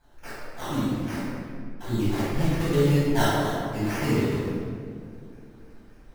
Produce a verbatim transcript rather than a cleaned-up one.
Internet del Estado, en serio.